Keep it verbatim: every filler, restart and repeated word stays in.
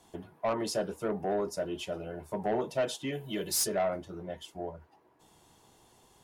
Armies had to throw bullets at each other. If a bullet touched you, you had to sit out until the next war.